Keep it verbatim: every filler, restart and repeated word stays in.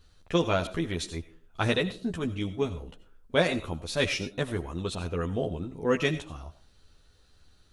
Twelve hours previously, I had entered into a new world, where in conversation everyone was either a Mormon or a Gentile.